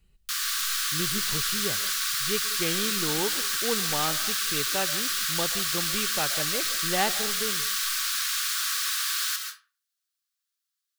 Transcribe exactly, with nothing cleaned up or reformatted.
मिगी खुशी ऐ जे केईं लोक हून मानसिक सेह्ता गी मती गंभीरता कन्नै लै करदे न।